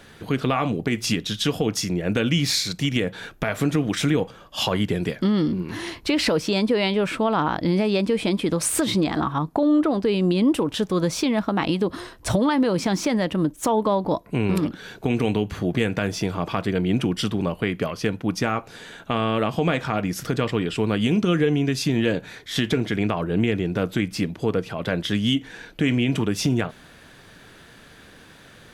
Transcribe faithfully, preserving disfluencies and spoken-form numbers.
惠特拉姆被解职之后几年的历史低点百分之五十六，好一点点。嗯，这个首席研究员就说了，人家研究选举都四十年了哈，公众对于民主制度的信任和满意度从来没有像现在这么糟糕过。嗯，嗯公众都普遍担心哈，怕这个民主制度呢会表现不佳啊、呃。然后麦卡里斯特教授也说呢，赢得人民的信任是政治领导人面临的最紧迫的挑战之一，对民主的信仰